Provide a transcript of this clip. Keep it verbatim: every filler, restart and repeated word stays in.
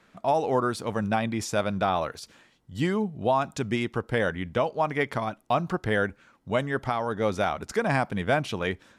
all orders over ninety-seven dollars. You want to be prepared. You don't want to get caught unprepared when your power goes out. It's going to happen eventually,